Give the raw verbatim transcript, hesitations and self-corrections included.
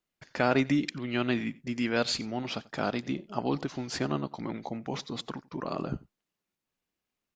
Saccaridi L'unione di, di diversi monosaccaridi a volte funzionano come un composto strutturale.